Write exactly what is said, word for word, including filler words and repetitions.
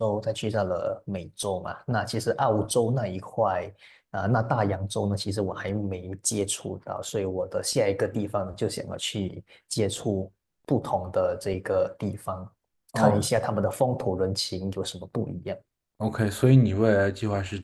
洲，再去到了美洲嘛。那其实澳洲那一块啊、呃，那大洋洲呢，其实我还没接触到，所以我的下一个地方呢，就想要去接触不同的这个地方，看一下他们的风土人情有什么不一样。OK，所以你未来的计划是